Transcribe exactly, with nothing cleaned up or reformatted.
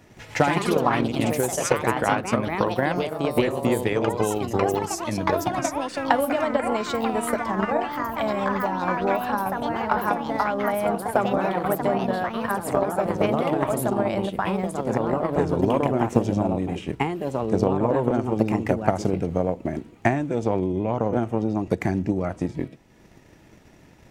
Trying to align the interests of the grads in the program with the available roles in the business. I will get my designation this September, and uh, we'll have, I'll have our land somewhere within the past roles that I've been in, or somewhere in the finance department. There's a lot of emphasis on leadership, and there's a lot of emphasis on capacity development, and there's a lot of emphasis on the can-do attitude.